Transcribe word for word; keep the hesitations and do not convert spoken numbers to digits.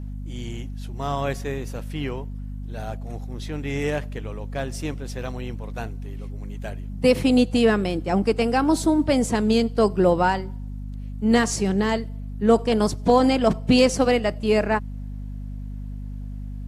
y sumado a ese desafío, la conjunción de ideas que lo local siempre será muy importante y lo comunitario. Definitivamente, aunque tengamos un pensamiento global, nacional, lo que nos pone los pies sobre la tierra